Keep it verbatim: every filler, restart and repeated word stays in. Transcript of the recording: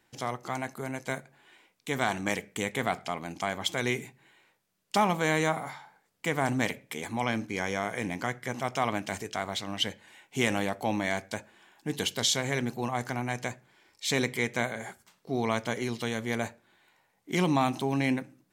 Alkaa näkyä näitä kevään merkkejä kevät-talven taivasta, eli talvea ja kevään merkkejä, molempia, ja ennen kaikkea tämä talven tähtitaivas on se hieno ja komea, että nyt jos tässä helmikuun aikana näitä selkeitä kuulaita iltoja vielä ilmaantuu, niin